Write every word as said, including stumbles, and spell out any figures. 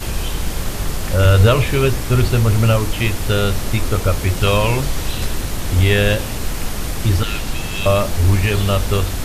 Ďalšiu vec, ktorú sa môžeme naučiť z týchto kapitol, je i húževnatosť